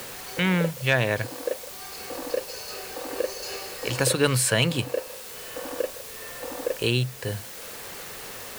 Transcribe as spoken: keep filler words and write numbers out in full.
Hum, já era. Ele tá sugando sangue? Eita.